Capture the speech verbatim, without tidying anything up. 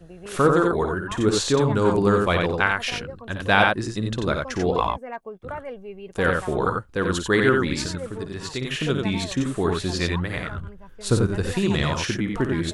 further ordered to a still nobler vital action, and that is intellectual optimism. Therefore, there was greater reason for the distinction of these two forces in man, so that the female should be produced